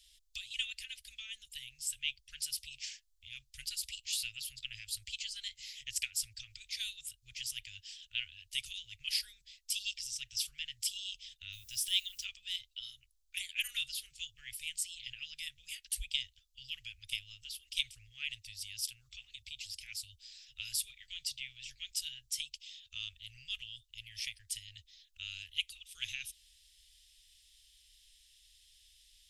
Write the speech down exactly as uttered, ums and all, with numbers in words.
But, you know, it kind of combined the things that make Princess Peach, you know, Princess Peach. So this one's going to have some peaches in it. It's got some kombucha, with, which is like a, I don't know, they call it like mushroom tea, because it's like this fermented tea uh, with this thing on top of it. Um, I, I don't know, this one felt very fancy and elegant, but we had to tweak it a little bit, Michaela. This one came from Wine Enthusiast, and we're calling it Peach's Castle. Uh, so what you're going to do is you're going to take um, and muddle in your shaker tin. Uh, it called for a half...